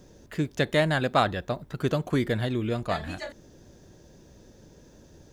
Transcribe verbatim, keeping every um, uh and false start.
คือจะแก้นานหรือเปล่าเดี๋ยวต้องคือต้องคุยกันให้รู้เรื่องก่อนฮะ